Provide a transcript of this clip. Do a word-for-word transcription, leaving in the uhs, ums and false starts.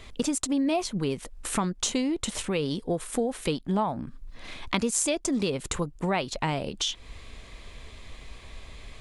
It is to be met with from two to three or four feet long, and is said to live to a great age.